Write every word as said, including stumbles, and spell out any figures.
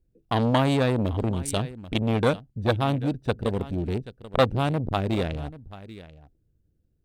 അമ്മായിയായ മെഹറുനിസ പിന്നീട് ജഹാംഗീർ ചക്രവർത്തിയുടെ പ്രധാന ഭാര്യയായ